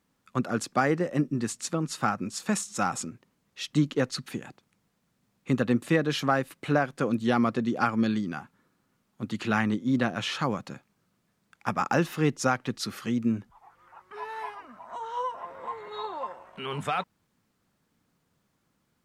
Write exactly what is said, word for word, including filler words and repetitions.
und als beide Enden des Zwirnsfadens festsaßen, stieg er zu Pferd. Hinter dem Pferdeschweif plärrte und jammerte die arme Lina, und die kleine Ida erschauerte. Aber Alfred sagte zufrieden: Nun wart